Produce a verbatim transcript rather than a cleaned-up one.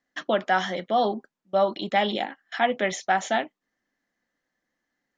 Las portadas de Vogue, Vogue Italia, Harper's Bazaar,